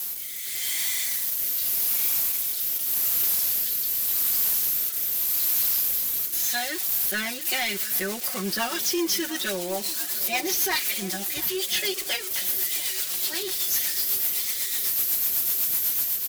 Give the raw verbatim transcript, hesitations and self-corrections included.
So, there you go, Phil come darting to the door. In a second, I'll give you a treat. Wait.